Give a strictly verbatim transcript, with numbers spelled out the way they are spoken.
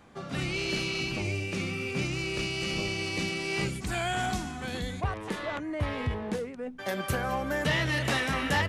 Please tell me what's your name, baby, and tell me anything that